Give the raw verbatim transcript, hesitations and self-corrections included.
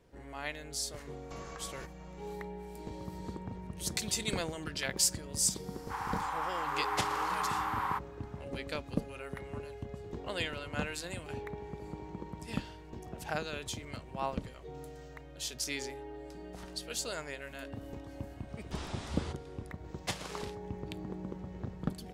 mining some... Start... Just continue my lumberjack skills. Oh, getting wood. I'll wake up with wood every morning. I don't think it really matters anyway. Yeah, I've had that achievement a while ago. That shit's easy. Especially on the internet.